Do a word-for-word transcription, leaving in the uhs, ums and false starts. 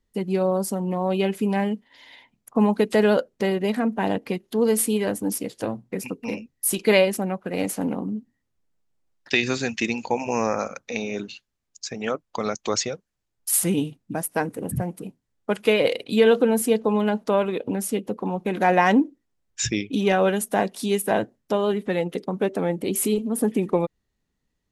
tedioso, ¿no? Y al final como que te lo te dejan para que tú decidas, ¿no es cierto? ¿Qué es lo Ujú. que, si crees o no crees o no? ¿Te hizo sentir incómoda el señor con la actuación? Sí, bastante, bastante. Porque yo lo conocía como un actor, ¿no es cierto? Como que el galán, Sí. y ahora está aquí, está todo diferente completamente. Y sí, bastante incómodo.